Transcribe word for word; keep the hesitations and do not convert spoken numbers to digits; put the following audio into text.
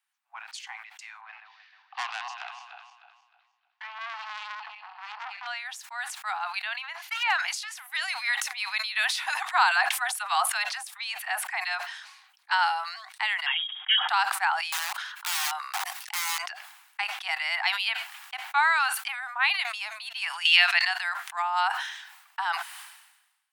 what it's trying to do and all that stuff. Call your sports bra. We don't even see them. It's just really weird to me when you don't show the product, first of all. So it just reads as kind of, um, I don't know, shock value. Um, and I get it. I mean, it, it borrows, it reminded me immediately of another bra um,